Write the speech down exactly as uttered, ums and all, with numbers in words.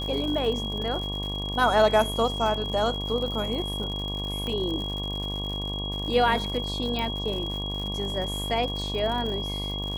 aquele mês, entendeu? Não, ela gastou o salário dela tudo com isso? Sim. E eu acho que eu tinha, o quê? dezessete anos.